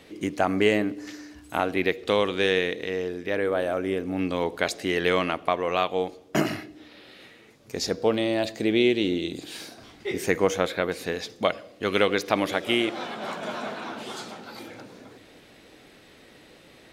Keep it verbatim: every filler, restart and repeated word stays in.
Y también al director del diario de Valladolid, El Mundo Castilla y León, a Pablo Lago, que se pone a escribir y dice cosas que a veces... Bueno, yo creo que estamos aquí...